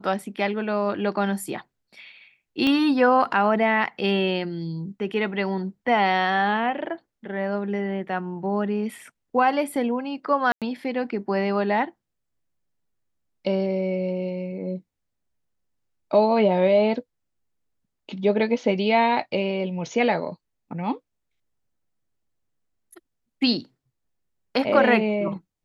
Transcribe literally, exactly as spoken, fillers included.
así que algo lo, lo conocía. Y yo ahora em, te quiero preguntar, redoble de tambores, ¿cuál es el único mamífero que puede volar? Eh, oh, y a ver, yo creo que sería el murciélago, ¿o no? Sí, es Eh, correcto.